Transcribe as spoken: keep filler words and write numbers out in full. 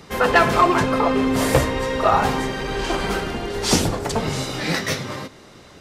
But I found my copy. God.